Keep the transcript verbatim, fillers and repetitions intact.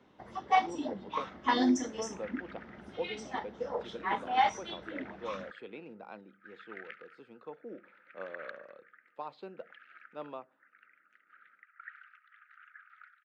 不干净，他扔这个是。部长，我给你举个举个例子，过小时一个血淋淋的案例，也是我的咨询客户呃发生的。那么。